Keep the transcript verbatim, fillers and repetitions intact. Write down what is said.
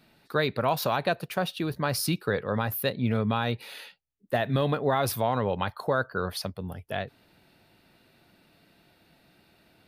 great. But also I got to trust you with my secret or my thing, you know, my, that moment where I was vulnerable, my quirk or something like that.